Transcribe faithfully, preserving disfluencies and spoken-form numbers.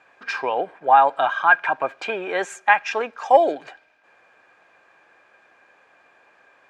neutral, while a hot cup of tea is actually cold.